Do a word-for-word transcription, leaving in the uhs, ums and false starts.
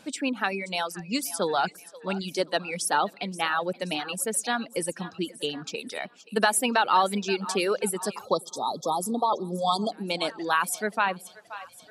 between how your nails used to look when you did them yourself and now with the Mani system is a complete game changer. The best thing about Olive and June too is it's a quick dry. Dries in about one minute, lasts for five